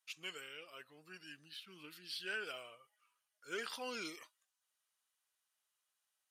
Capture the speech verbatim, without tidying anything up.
Schneider a conduit des missions officielles à l'étranger.